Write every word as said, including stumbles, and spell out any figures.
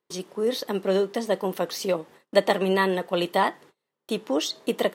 i cuirs en productes de confecció, determinant-ne qualitat, tipus i tractament.